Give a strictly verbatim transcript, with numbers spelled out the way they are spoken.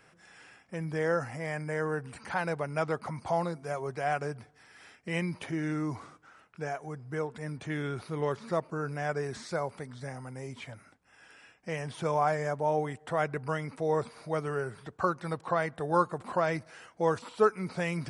in there, and there was kind of another component that was added into that was built into the Lord's Supper, and that is self-examination. And so I have always tried to bring forth, whether it's the person of Christ, the work of Christ, or certain things